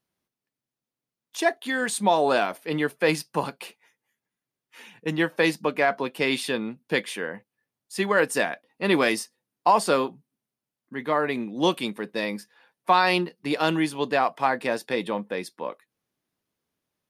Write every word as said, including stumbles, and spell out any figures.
check your small f in your Facebook, in your Facebook application picture. See where it's at. Anyways, also regarding looking for things, find the Unreasonable Doubt podcast page on Facebook.